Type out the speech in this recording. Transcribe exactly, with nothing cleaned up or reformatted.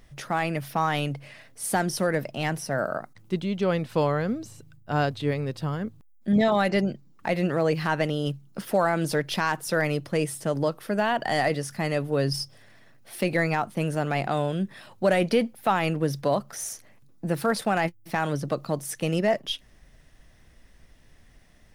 trying to find some sort of answer. Did you join forums uh, during the time? No, I didn't. I didn't really have any forums or chats or any place to look for that. I just kind of was figuring out things on my own. What I did find was books. The first one I found was a book called Skinny Bitch.